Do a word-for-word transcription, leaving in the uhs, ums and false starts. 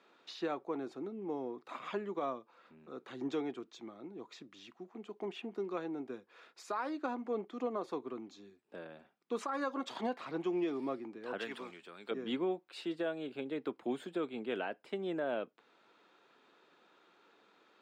시야권에서는 뭐 다 한류가 음. 어, 다 인정해줬지만 역시 미국은 조금 힘든가 했는데 싸이가 한번 뚫어놔서 그런지 네. 또 싸이하고는 전혀 다른 종류의 음악인데요. 다른 종류죠. 그러니까 예. 미국 시장이 굉장히 또 보수적인 게 라틴이나